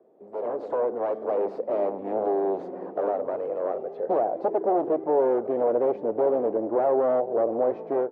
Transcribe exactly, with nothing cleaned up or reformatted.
You don't store it in the right place, and you lose a lot of money and a lot of material. Yeah, typically when people are doing a renovation, they're building, they're doing drywall, a lot of moisture.